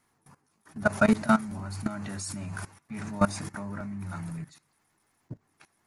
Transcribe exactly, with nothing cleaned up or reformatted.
The Python was not a snake, it was a programming language.